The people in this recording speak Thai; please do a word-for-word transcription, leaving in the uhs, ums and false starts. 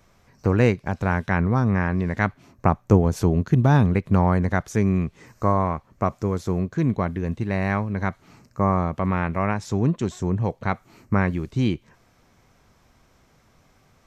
ตัวเลขอัตราการว่างงานเนี่ยนะครับปรับตัวสูงขึ้นบ้างเล็กน้อยนะครับซึ่งก็ปรับตัวสูงขึ้นกว่าเดือนที่แล้วนะครับก็ประมาณร้อยละ ศูนย์จุดศูนย์หก ครับมาอยู่ที่